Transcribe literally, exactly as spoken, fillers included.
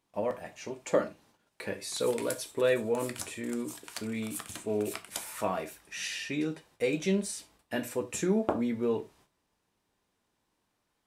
our actual turn. Okay, so let's play one, two, three, four, five shield agents. And for two we will